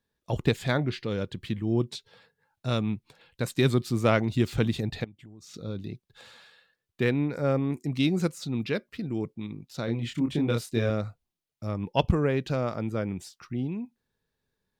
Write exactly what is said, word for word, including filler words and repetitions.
auch der ferngesteuerte Pilot, ähm, dass der sozusagen hier völlig enthemmt loslegt. Äh, Denn ähm, im Gegensatz zu einem Jetpiloten zeigen die Studien, dass der ähm, Operator an seinem Screen